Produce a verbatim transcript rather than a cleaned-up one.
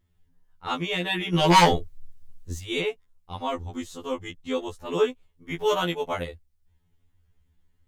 আমি এনে ঋণ নলওঁ যিয়ে আমাৰ ভৱিষ্যতৰ বিত্তীয় অৱস্থালৈ বিপদ আনিব পাৰে।